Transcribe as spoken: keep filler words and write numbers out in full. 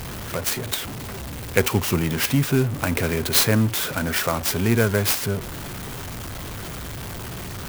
spaziert. Er trug solide Stiefel, ein kariertes Hemd, eine schwarze Lederweste